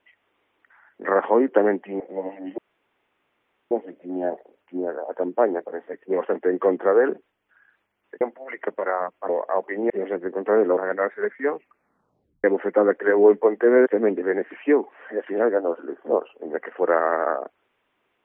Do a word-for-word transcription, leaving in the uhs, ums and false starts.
Rajoy tamén tiña tiña, tiña a campaña, parece que tiña bastante en contra del, non pública para, para a opinión que bastante en contra del, a ganar as eleccións, e a bofetada que levou en Pontevedra tamén lle beneficiou, e ao final ganou as eleccións, en que fora